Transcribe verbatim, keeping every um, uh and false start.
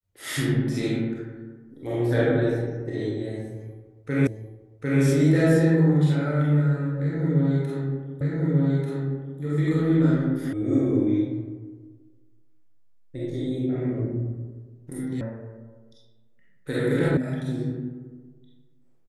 Sí, vamos a ver las estrellas. Pero necesitas hacer como charla. Es muy bonito. Es muy bonito. Yo fui con mi mamá. Uy, aquí vamos. Ya. Pero ¿qué hora aquí?